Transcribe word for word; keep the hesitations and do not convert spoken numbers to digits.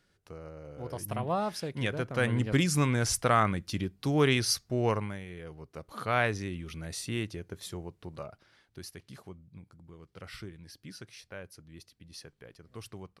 Это... Вот острова всякие. Нет, да, это непризнанные страны, территории спорные, вот Абхазия, Южная Осетия, это все вот туда. То есть таких вот, ну, как бы вот расширенный список считается двести пятьдесят пять. Это то, что вот